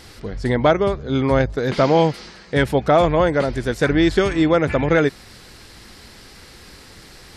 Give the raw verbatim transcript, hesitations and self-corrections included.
Pues, sin embargo, nos est estamos enfocados, ¿no?, en garantizar el servicio y bueno, estamos realizando